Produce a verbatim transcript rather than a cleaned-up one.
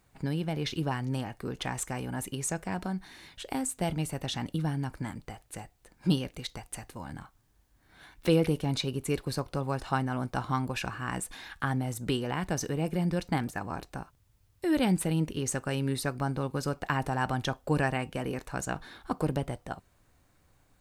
nőivel és Iván nélkül császkáljon az éjszakában, s ez természetesen Ivánnak nem tetszett. Miért is tetszett volna? Féltékenységi cirkuszoktól volt hajnalonta hangos a ház, ám ez Bélát, az öreg rendőrt nem zavarta. Ő rendszerint éjszakai műszakban dolgozott, általában csak kora reggel ért haza, akkor betette a